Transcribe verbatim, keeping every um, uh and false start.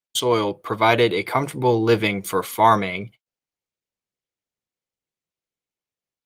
soil provided a comfortable living for farming